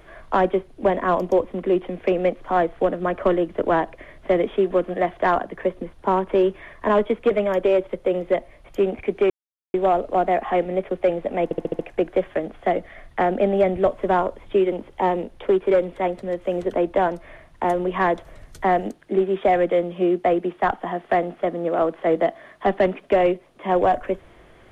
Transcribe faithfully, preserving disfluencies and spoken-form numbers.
I just went out and bought some gluten-free mince pies for one of my colleagues at work so that she wasn't left out at the Christmas party. And I was just giving ideas for things that students could do while, while they're at home, and little things that make a big difference. So um, in the end, lots of our students um, tweeted in saying some of the things that they'd done. Um, we had um, Lizzie Sheridan, who babysat for her friend's seven-year-old so that her friend could go to her work Christmas